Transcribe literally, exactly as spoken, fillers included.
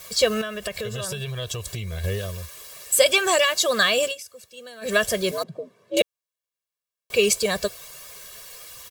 Čo máme také už len... sedem hráčov v tíme, hej, áno. sedem hráčov na ihrisku, v tíme máš dvadsaťjednotku. Keď ste na to...